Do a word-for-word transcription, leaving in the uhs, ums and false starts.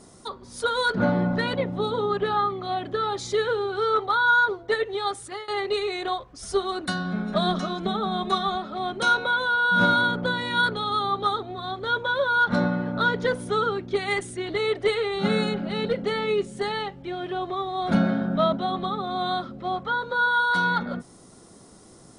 Olsun beni vuran kardeşim, al dünya senin olsun. Ah anam ah anama, dayanamam anama, acısı kesilirdi eli değse yarama. Babama babama